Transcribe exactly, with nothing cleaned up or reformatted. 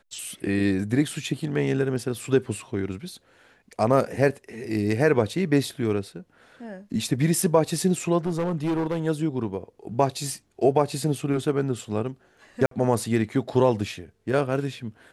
Su- e, direkt su çekilmeyen yerlere mesela su deposu koyuyoruz biz. Ana her e, her bahçeyi besliyor orası. He. İşte birisi bahçesini suladığı zaman diğer oradan yazıyor gruba. Bahçesi, o bahçesini suluyorsa ben de sularım. Yapmaması gerekiyor, kural dışı. Ya kardeşim,